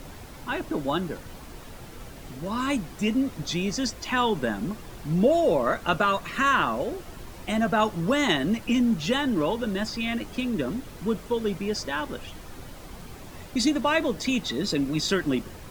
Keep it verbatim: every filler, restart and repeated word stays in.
I have to wonder, why didn't Jesus tell them more about how and about when, in general, the Messianic kingdom would fully be established? You see, the Bible teaches, and we certainly